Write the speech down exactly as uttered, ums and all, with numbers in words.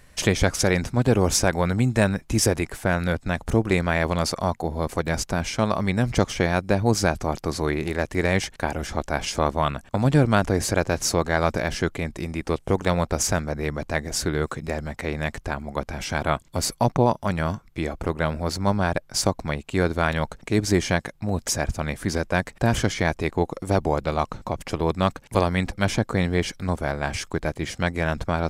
Becslések szerint Magyarországon minden tizedik felnőttnek problémája van az alkoholfogyasztással, ami nem csak saját, de hozzátartozói életére is káros hatással van. A Magyar Máltai Szeretetszolgálat elsőként indított programot a szenvedélybeteg szülők gyermekeinek támogatására. Az Apa-Anya-Pia programhoz ma már szakmai kiadványok, képzések, módszertani füzetek, társasjátékok, weboldalak kapcsolódnak, valamint mesekönyv és novellás kötet is megjelent már a